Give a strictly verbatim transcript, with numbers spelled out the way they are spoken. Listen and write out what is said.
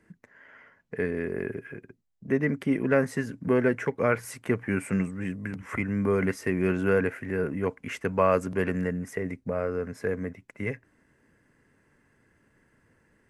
Ee, Dedim ki ulan siz böyle çok artistik yapıyorsunuz. Biz, biz bu filmi böyle seviyoruz. Böyle film yok işte bazı bölümlerini sevdik bazılarını sevmedik diye.